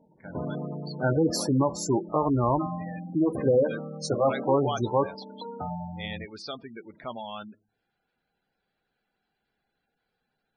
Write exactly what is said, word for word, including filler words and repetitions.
Avec ce morceau hors norme, Knopfler se rapproche du rock. And it was something that would come on